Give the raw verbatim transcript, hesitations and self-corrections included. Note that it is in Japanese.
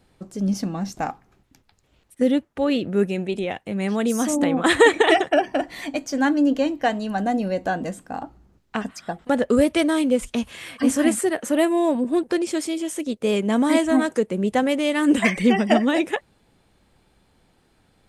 こっちにしました。鶴っぽいブーゲンビリア。え、メモりました、今。そう。え、ちなみに玄関に今何植えたんですか？あ、鉢か。まだ植えてないんです。え、え、はいはい。それすら、それももう本当に初心者すぎて、名前じゃはいはい。なくて見た目で選んだんで、今名前が